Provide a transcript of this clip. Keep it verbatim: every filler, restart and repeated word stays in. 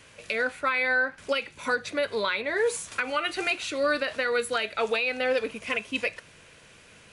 air fryer like parchment liners. I wanted to make sure that there was like a way in there that we could kind of keep it